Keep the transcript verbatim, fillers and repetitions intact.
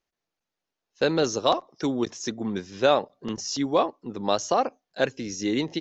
Tamazɣa tewwet seg umedda n Siwa d Maṣer ar tegzirin tikkelt.